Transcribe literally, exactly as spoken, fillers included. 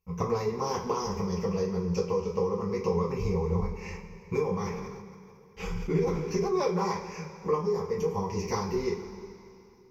กำไรมากบ้างทำไมกำไรมันจะโตจะโตแล้วมันไม่โตแล้วมันเหี่ยวแล้วมันนึกออกไหมเรื่องคือถ้าเลือกได้เราไม่อยากเป็นเจ้าของกิจการที่